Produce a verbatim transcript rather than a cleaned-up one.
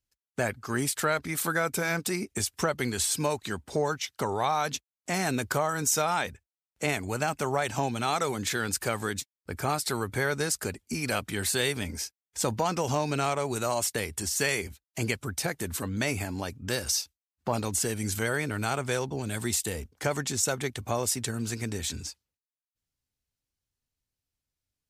That grease trap you forgot to empty is prepping to smoke your porch, garage, and the car inside. And without the right home and auto insurance coverage, the cost to repair this could eat up your savings. So bundle home and auto with Allstate to save and get protected from mayhem like this. Bundled savings vary and are not available in every state. Coverage is subject to policy terms and conditions.